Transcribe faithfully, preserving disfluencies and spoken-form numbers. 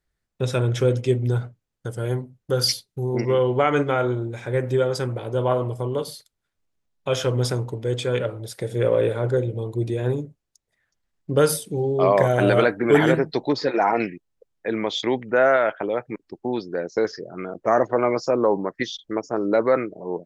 مثلا شويه جبنه، انت فاهم؟ بس وب- مم. وبعمل مع الحاجات دي بقى مثلا بعدها بعد ما اخلص اشرب مثلا كوبايه شاي او نسكافيه او اي حاجه اللي موجود يعني. بس وك اه، خلي بالك دي من قول الحاجات لي. الطقوس اللي عندي. المشروب ده خلي بالك من الطقوس، ده اساسي. انا تعرف انا مثلا لو ما فيش مثلا لبن او